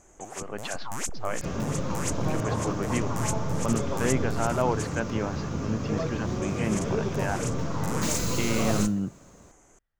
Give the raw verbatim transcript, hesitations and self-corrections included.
un poco de rechazo, ¿sabes? Porque pues vuelvo y digo, cuando tú te dedicas a labores creativas, donde tienes que usar tu ingenio para crear, eh,